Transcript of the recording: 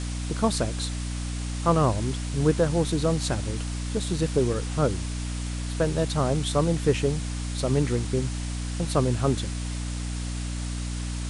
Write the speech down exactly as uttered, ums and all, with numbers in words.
The Cossacks, unarmed and with their horses unsaddled, just as if they were at home, spent their time some in fishing, some in drinking, and some in hunting.